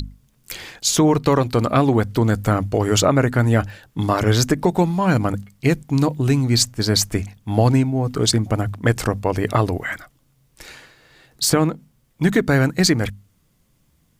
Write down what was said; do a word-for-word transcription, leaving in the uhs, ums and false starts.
Suur-Toronton alue tunnetaan Pohjois-Amerikan ja mahdollisesti koko maailman etnolingvistisesti monimuotoisimpana metropolialueena. Se on nykypäivän esimerkki